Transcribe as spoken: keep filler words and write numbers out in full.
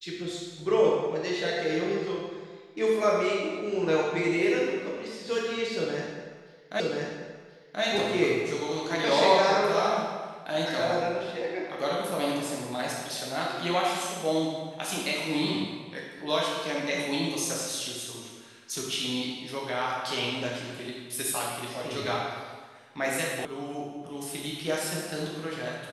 Tipo, bro, pode deixar que aí eu resolvo. E o Flamengo com o Léo Pereira nunca precisou disso, né? Aí, né? Aí, então, por quê? Jogou no Carioca lá. Aí, então, não chega. Agora que o Flamengo está sendo mais pressionado, e eu acho isso bom. Assim, é ruim. É, lógico que é, é ruim você assistir o seu, seu time jogar aquém daquilo que ele, você sabe que ele pode jogar. Mas é bom pro, pro Felipe ir assentando o projeto.